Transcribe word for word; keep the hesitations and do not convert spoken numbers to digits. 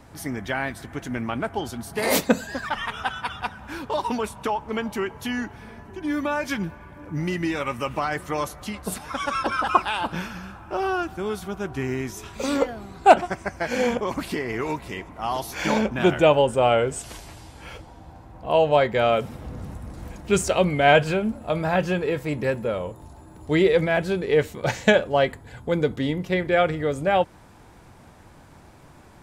Using the giants to put them in my nipples instead. Almost talked them into it too. Can you imagine? Mimir of the Bifrost teats. Ah, those were the days. Okay, okay, I'll stop now. The devil's eyes. Oh my god. Just imagine, imagine if he did though. We imagine if, like, when the beam came down, he goes, now